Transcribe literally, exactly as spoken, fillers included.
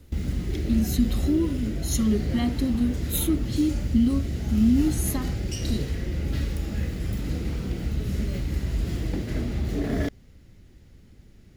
Il se trouve sur le plateau de Tsuki no Misaki.